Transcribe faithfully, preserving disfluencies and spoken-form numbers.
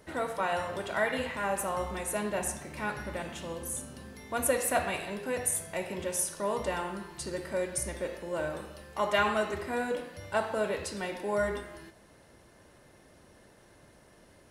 Profile, which already has all of my Zendesk account credentials. Once I've set my inputs, I can just scroll down to the code snippet below. I'll download the code, upload it to my board,